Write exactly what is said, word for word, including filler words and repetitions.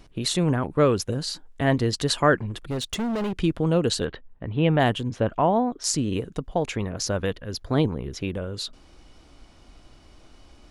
He soon outgrows this, and is disheartened because too many people notice it, and he imagines that all see the paltriness of it as plainly as he does.